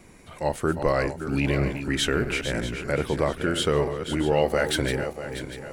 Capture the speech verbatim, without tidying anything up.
offered by leading research and medical doctors, so we were all vaccinated.